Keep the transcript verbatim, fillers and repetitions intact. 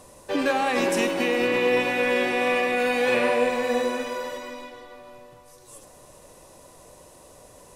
Дай теперь